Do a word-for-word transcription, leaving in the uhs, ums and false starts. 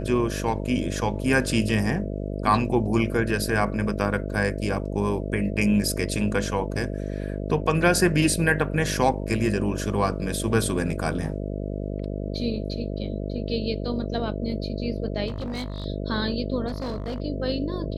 जो शौकी शौकिया चीजें हैं, काम को भूलकर, जैसे आपने बता रखा है कि आपको पेंटिंग स्केचिंग का शौक है, तो पंद्रह से बीस मिनट अपने शौक के लिए जरूर शुरुआत में सुबह सुबह निकालें। जी ठीक है ठीक है, ये तो मतलब आपने अच्छी चीज बताई कि मैं, हाँ ये थोड़ा सा होता है कि वही ना कि